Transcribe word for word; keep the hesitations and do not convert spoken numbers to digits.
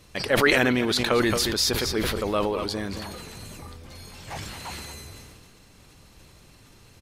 Like every enemy was coded specifically for the level it was in.